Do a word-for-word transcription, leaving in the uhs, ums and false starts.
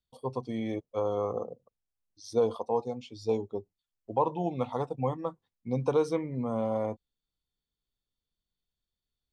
خططي آه، ازاي خطواتي امشي ازاي وكده. وبرضو من الحاجات المهمه ان انت لازم آه،